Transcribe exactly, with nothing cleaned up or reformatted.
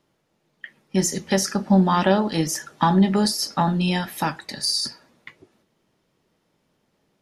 His episcopal motto is "Omnibus Omnia Factus".